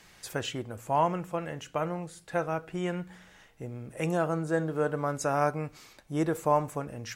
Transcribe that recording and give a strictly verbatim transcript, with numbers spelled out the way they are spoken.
Es gibt verschiedene Formen von Entspannungstherapien. Im engeren Sinne würde man sagen, jede Form von Entspannung